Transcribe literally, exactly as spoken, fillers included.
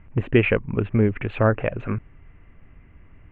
Miss Bishop was moved to sarcasm.